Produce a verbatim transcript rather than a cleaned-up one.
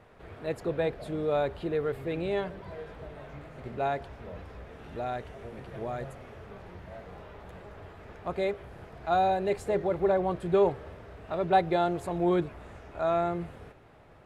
Let's go back to uh, kill everything here. Make it black, black, make it white. Okay, uh, next step, what would I want to do? I have a black gun, some wood. Um,